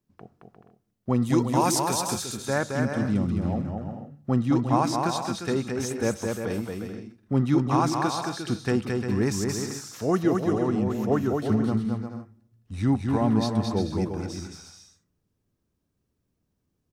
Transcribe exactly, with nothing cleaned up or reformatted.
When you ask us to step into the unknown, when you ask us to take a step of faith, when you ask us to take risks for your glory and for your kingdom, you promise to go with us.